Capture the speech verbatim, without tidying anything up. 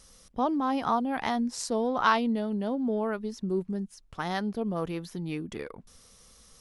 Upon my honor and soul, I know no more of his movements, plans, or motives than you do."